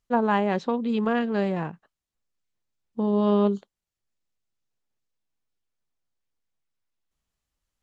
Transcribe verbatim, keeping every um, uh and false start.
อะไรอ่ะโชคดีมากเลยอ่ะโอ้